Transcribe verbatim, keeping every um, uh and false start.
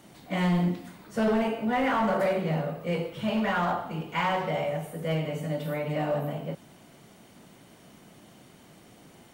And so when it went out on the radio, it came out the ad day. That's the day they sent it to radio, and they get